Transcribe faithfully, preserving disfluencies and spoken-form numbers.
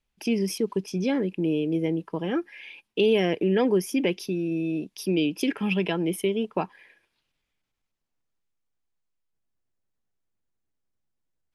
j'utilise aussi au quotidien avec mes, mes amis coréens et euh, une langue aussi bah, qui, qui m'est utile quand je regarde mes séries, quoi.